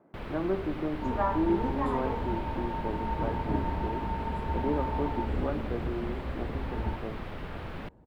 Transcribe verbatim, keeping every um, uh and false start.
Number sequence is three three one two three seven five nine six. The date of birth is one February nineteen seventy-seven.